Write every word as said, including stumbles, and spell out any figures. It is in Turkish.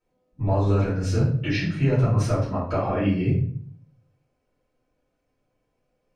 Mallarınızı düşük fiyata mı satmak daha iyi?